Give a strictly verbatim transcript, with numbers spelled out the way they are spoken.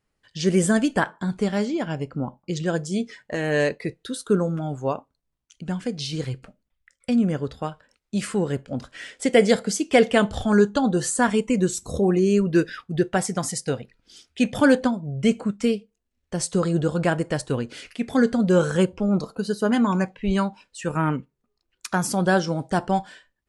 Je les invite à interagir avec moi et je leur dis euh, que tout ce que l'on m'envoie, eh bien en fait j'y réponds. Et numéro trois, il faut répondre. C'est-à-dire que si quelqu'un prend le temps de s'arrêter de scroller ou de, ou de passer dans ses stories, qu'il prend le temps d'écouter ta story ou de regarder ta story, qu'il prend le temps de répondre, que ce soit même en appuyant sur un, un sondage ou en tapant